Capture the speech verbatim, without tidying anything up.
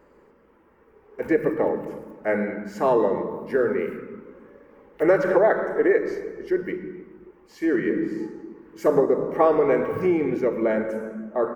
a difficult and solemn journey. And that's correct, it is, it should be serious. Some of the prominent themes of Lent are